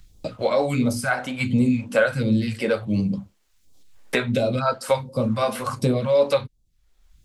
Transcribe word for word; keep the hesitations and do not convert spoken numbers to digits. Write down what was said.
واول ما الساعه تيجي اتنين تلاتة بالليل كده كوم بقى، تبدا بقى تفكر بقى في اختياراتك.